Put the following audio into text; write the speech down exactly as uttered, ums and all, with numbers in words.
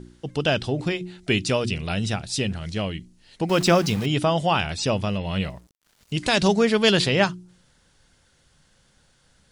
不戴头盔被交警拦下现场教育。不过交警的一番话呀，笑翻了网友。你戴头盔是为了谁呀？